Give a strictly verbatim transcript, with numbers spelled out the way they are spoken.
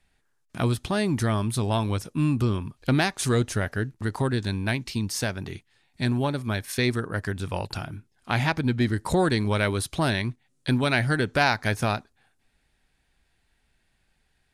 I was playing drums along with MBoom, a Max Roach record recorded in nineteen seventy, and one of my favorite records of all time. I happened to be recording what I was playing, and when I heard it back, I thought,